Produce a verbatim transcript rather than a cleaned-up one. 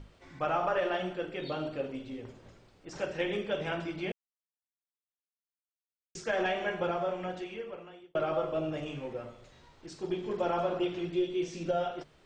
बराबर अलाइन करके बंद कर दीजिए। इसका थ्रेडिंग का ध्यान दीजिए, इसका अलाइनमेंट बराबर होना चाहिए वरना ये बराबर बंद नहीं होगा। इसको बिल्कुल बराबर देख लीजिए कि सीधा